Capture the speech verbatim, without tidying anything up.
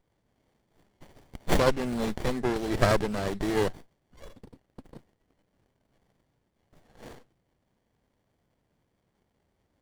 Suddenly Kimberly had an idea.